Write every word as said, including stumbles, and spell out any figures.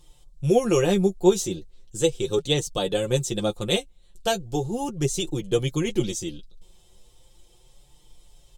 মোৰ ল'ৰাই মোক কৈছিল যে শেহতীয়া স্পাইডাৰমেন চিনেমাখনে তাক বহুত বেছি উদ্যমী কৰি তুলিছিল।